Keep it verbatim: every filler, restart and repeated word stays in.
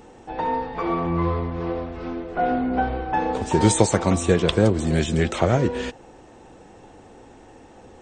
Quand il y a deux cent cinquante sièges à faire, vous imaginez le travail.